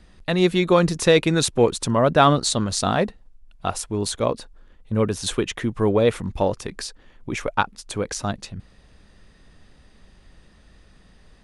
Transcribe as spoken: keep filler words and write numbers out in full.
Any of you going to take in the sports tomorrow down at Summerside? Asked Will Scott, in order to switch Cooper away from politics, which were apt to excite him.